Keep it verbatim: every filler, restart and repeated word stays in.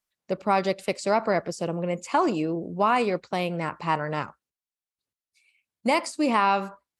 the Project Fixer Upper episode, I'm going to tell you why you're playing that pattern out. Next, we have